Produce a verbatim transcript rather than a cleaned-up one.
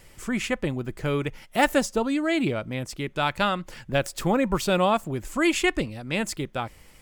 free shipping with the code F S W radio at manscaped dot com. That's twenty percent off with free shipping at manscaped dot com.